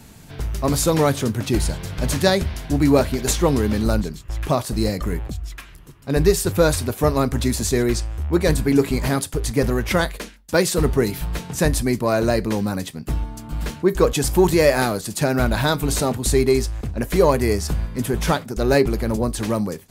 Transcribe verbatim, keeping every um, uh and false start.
I'm a songwriter and producer, and today we'll be working at the Strong Room in London, part of the Air Group. And in this, the first of the Frontline Producer series, we're going to be looking at how to put together a track based on a brief sent to me by a label or management. We've got just forty-eight hours to turn around a handful of sample C Ds and a few ideas into a track that the label are going to want to run with.